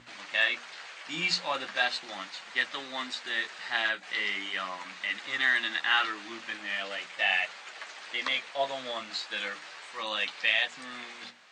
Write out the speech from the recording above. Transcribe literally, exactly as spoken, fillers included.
Okay, these are the best ones. Get the ones that have a um, an inner and an outer loop in there like that. They make other ones that are for like bathrooms,